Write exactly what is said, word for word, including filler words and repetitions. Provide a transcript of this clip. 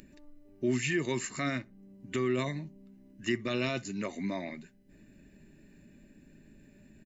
au vieux refrain dolent des ballades normandes.